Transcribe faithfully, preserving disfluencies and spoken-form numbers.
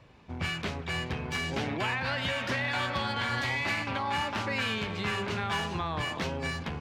Waggle your tail, but I ain't gonna feed you no more.